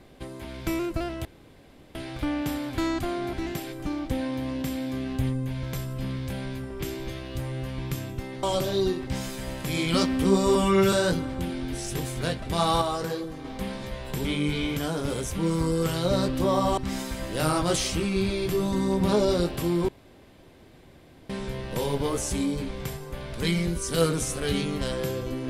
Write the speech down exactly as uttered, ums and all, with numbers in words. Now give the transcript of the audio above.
Ilotule suflet mare cu mine zburătoare ia-mă și du-mă cu obosit prin țări străine.